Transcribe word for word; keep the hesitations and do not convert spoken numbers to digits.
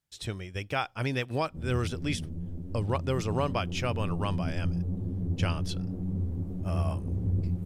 to me. They got, I mean, they want, there was at least a run, there was a run by Chuba and a run by Emmett Johnson. Um,